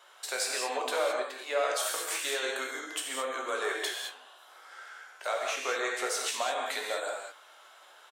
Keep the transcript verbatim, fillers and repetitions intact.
dass ihre Mutter mit ihr als Fünfjährige übt, wie man überlebt. Da habe ich überlegt, was ich meinen Kindern